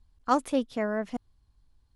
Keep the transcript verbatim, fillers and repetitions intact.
I'll take care of him.